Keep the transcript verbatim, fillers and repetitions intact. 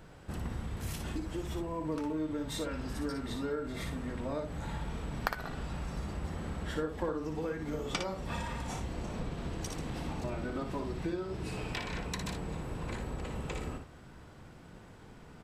Just a little bit of lube inside the threads there, just for good luck. Sharp part of the blade goes up. Line it up on the pins.